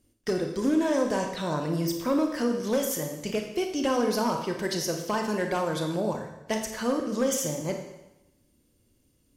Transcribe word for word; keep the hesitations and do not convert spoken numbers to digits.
Go to Blue Nile dot com and use promo code LISTEN to get fifty dollars off your purchase of five hundred dollars or more. That's code LISTEN at